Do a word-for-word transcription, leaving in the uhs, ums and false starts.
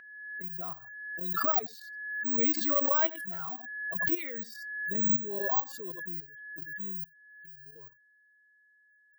in God. When Christ, who is your life now, appears, then you will also appear with him in glory.